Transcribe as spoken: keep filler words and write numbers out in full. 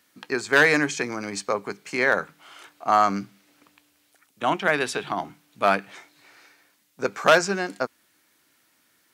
it was very interesting when we spoke with Pierre. Um, don't try this at home, but the president of